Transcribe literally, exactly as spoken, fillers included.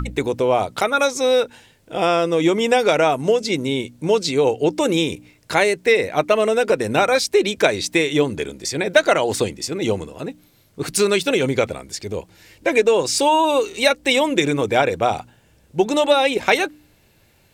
ってことは必ずあの読みながら文字に文字を音に変えて頭の中で鳴らして理解して読んでるんですよね。だから遅いんですよね、読むのはね。普通の人の読み方なんですけど、だけどそうやって読んでるのであれば、僕の場合早